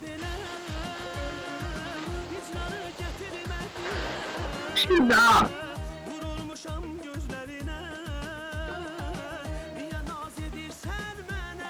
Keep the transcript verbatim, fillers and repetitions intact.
Şimdi ha. Vurulmuşam gözlerine, niye naz edirsen mənə?